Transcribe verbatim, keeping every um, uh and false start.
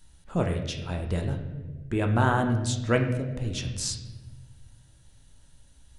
Courage, Iadella. Be a man in strength and patience.